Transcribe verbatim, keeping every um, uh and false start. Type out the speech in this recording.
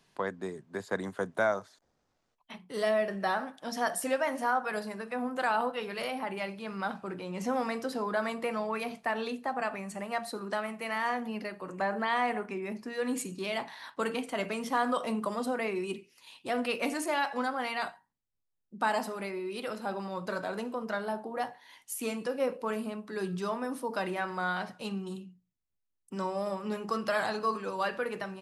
pues, de, de ser infectados. La verdad, o sea, sí lo he pensado, pero siento que es un trabajo que yo le dejaría a alguien más, porque en ese momento seguramente no voy a estar lista para pensar en absolutamente nada, ni recordar nada de lo que yo estudio ni siquiera, porque estaré pensando en cómo sobrevivir. Y aunque esa sea una manera para sobrevivir, o sea, como tratar de encontrar la cura, siento que, por ejemplo, yo me enfocaría más en mí, no, no encontrar algo global, porque también